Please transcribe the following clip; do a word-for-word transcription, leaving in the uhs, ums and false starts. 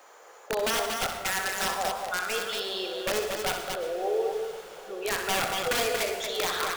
กลัวว่าผลงานมันจะออกมาไม่ดีเลยแบบหนูหนูอยากแบบช่วยเต็มที่อะค่ะ